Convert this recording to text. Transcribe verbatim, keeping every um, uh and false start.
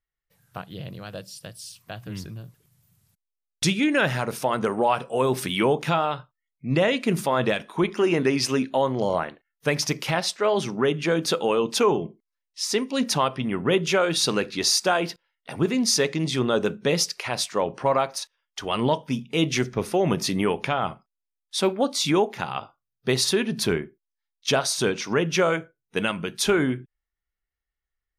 But yeah, anyway, that's that's Bathurst, mm. isn't it? Do you know how to find the right oil for your car? Now you can find out quickly and easily online, thanks to Castrol's Rego to Oil tool. Simply type in your Rego, select your state, and within seconds you'll know the best Castrol products to unlock the edge of performance in your car. So what's your car best suited to? Just search Rego, the number two,